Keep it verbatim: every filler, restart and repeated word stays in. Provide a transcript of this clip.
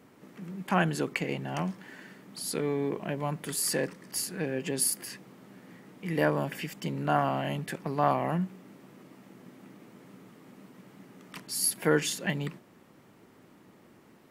time is okay now, so I want to set uh, just eleven fifty-nine to alarm. First I need